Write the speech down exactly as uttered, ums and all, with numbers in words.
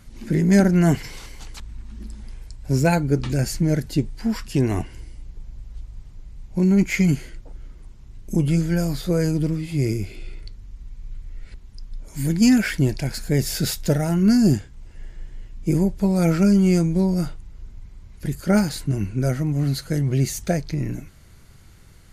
Примерно за год до смерти Пушкина он очень удивлял своих друзей. Внешне, так сказать, со стороны его положение было прекрасным, даже, можно сказать, блистательным.